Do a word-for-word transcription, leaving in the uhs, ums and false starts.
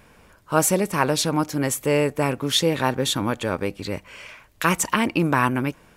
حاصل تلاش ما تونسته در گوشه قلب شما جا بگیره. قطعاً این برنامه